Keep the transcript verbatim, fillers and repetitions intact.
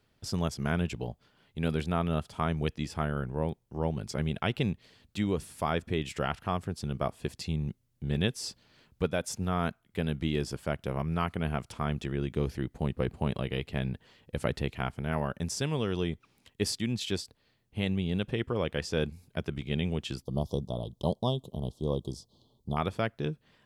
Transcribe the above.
less and less manageable. You know, there's not enough time with these higher enroll- enrollments. I mean, I can do a five-page draft conference in about fifteen minutes, but that's not going to be as effective. I'm not going to have time to really go through point by point like I can if I take half an hour. And similarly, if students just hand me in a paper, like I said at the beginning, which is the method that I don't like and I feel like is not effective,